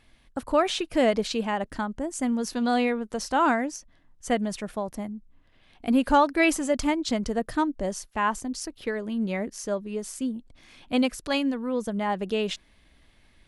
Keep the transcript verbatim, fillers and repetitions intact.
"Of course she could if she had a compass and was familiar with the stars," said Mister Fulton, and he called Grace's attention to the compass fastened securely near Sylvia's seat and explained the rules of navigation.